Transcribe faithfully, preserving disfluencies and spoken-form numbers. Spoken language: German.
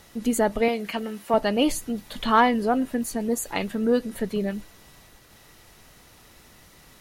Dieser Brillen kann man vor der nächsten totalen Sonnenfinsternis ein Vermögen verdienen.